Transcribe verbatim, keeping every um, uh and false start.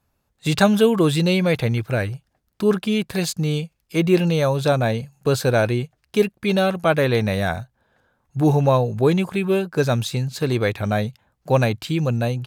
जिथामजौ द'जिनै मायथाइनिफ्राय तुर्की थ्रेसनि एडिर्नेयाव जानाय बोसोरारि किर्कपिनार बादायलायनाया बुहुमाव बयनिख्रुयबो गोजामसिन सोलिबाय थानाय गनायथि मोन्नाय